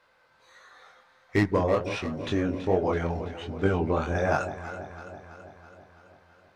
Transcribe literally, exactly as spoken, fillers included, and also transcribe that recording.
He bought some tin foil to build a hat.